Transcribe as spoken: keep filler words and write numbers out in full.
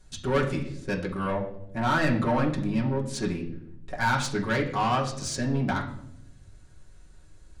"It's Dorothy," said the girl, "and I am going to the Emerald City to ask the Great Oz to send me back."